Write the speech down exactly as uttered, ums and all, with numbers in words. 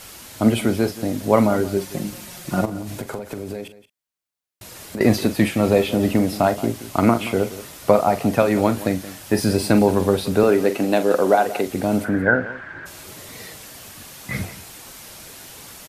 I'm just resisting. What am I resisting? I don't know. The collectivization, the institutionalization of the human psyche. I'm not sure. But I can tell you one thing. This is a symbol of reversibility that can never eradicate the gun from the earth.